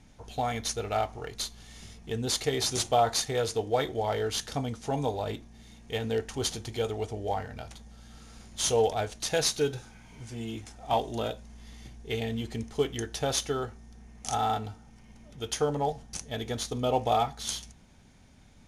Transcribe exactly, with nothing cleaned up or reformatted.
appliance that it operates. In this case, this box has the white wires coming from the light, and they're twisted together with a wire nut. So I've tested the outlet, and you can put your tester on the terminal and against the metal box,